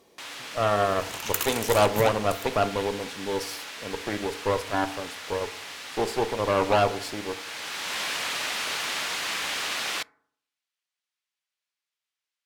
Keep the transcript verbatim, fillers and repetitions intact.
uh, the things that I want, and I think I may have mentioned this in the previous press conference, but just looking at our wide receiver.